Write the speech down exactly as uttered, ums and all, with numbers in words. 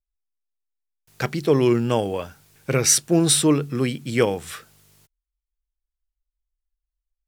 Capitolul nouă. Răspunsul lui Iov.